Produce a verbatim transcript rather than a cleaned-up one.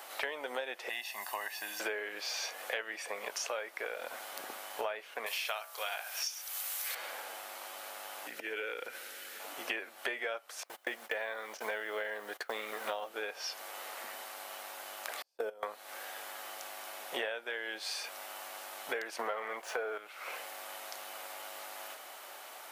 During the meditation courses, there's everything. It's like a life in a shot glass. You get a, you get big ups, big downs, and everywhere in between, and all this. So, yeah, there's there's moments of